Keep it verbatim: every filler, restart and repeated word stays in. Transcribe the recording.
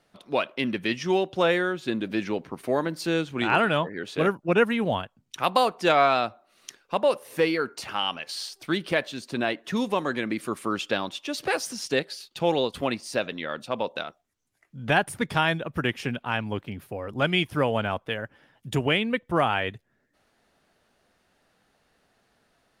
what, individual players, individual performances? What do you I don't know. Here, whatever, whatever you want. How about uh, how about Thayer Thomas? Three catches tonight. Two of them are going to be for first downs, just past the sticks. Total of twenty-seven yards. How about that? That's the kind of prediction I'm looking for. Let me throw one out there. DeWayne McBride